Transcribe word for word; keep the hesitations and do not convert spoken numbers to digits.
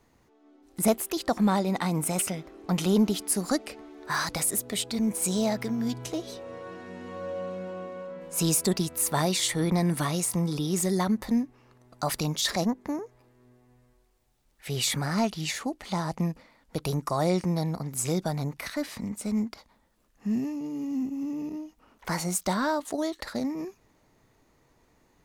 Setz dich doch mal in einen Sessel und lehn dich zurück. Ah, das ist bestimmt sehr gemütlich. Siehst du die zwei schönen weißen Leselampen auf den Schränken? Wie schmal die Schubladen mit den goldenen und silbernen Griffen sind. Hm, was ist da wohl drin?